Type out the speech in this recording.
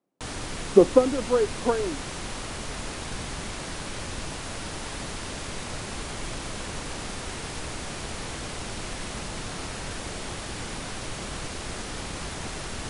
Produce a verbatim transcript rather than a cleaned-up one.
The Thunderbreak crane.